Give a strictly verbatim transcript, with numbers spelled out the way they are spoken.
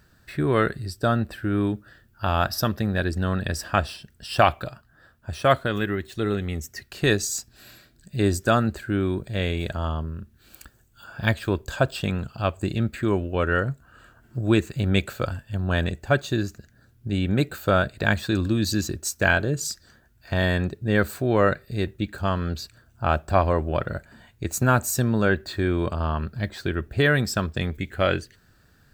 pure is done through uh, something that is known as hashaka. Hashaka, which literally means to kiss, is done through a um, actual touching of the impure water with a mikveh. And when it touches the mikveh, it actually loses its status, and therefore it becomes uh, tahor water. It's not similar to um, actually repairing something, because